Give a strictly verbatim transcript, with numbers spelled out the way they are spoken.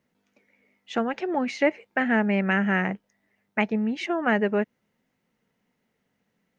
شما که مشرفید به همه محل، مگه میشه اومده باشید